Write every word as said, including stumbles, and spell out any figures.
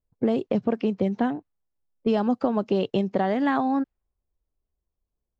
play es porque intentan, digamos, como que entrar en la onda